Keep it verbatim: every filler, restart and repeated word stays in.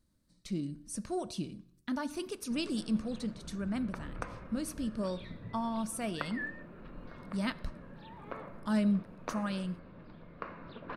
to support you. And I think it's really important to remember that. Most people are saying, yep, I'm trying